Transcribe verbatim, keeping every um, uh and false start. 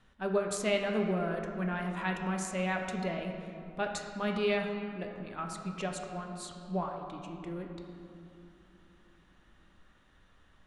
I won't say another word when I have had my say out today, but, my dear, let me ask you just once, why did you do it?